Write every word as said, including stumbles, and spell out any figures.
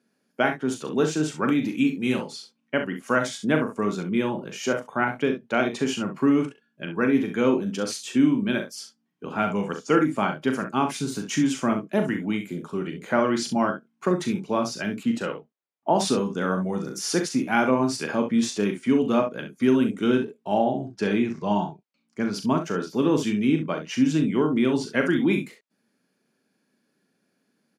Factor's delicious, ready-to-eat meals. Every fresh, never-frozen meal is chef-crafted, dietitian-approved, and ready to go in just two minutes. You'll have over thirty-five different options to choose from every week, including Calorie Smart, Protein Plus, and Keto. Also, there are more than sixty add-ons to help you stay fueled up and feeling good all day long. Get as much or as little as you need by choosing your meals every week.